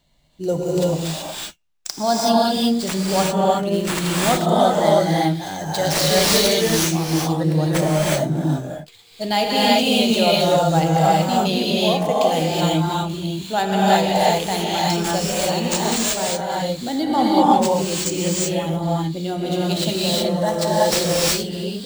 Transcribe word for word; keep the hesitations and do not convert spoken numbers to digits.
local. One thing just important, we not call them just just even one of them. The nineteen ninety-eight job by company name Perfect Line Company, employment type time service, minimum mobility, minimum education, bachelor's degree.